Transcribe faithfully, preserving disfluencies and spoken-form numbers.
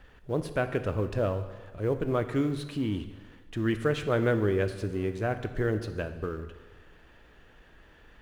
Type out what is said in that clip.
Once back at the hotel, I opened my Coups key to refresh my memory as to the exact appearance of that bird.